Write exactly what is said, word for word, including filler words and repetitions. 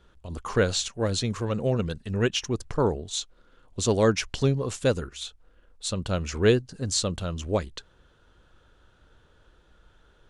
On the crest, rising from an ornament enriched with pearls, was a large plume of feathers, sometimes red and sometimes white.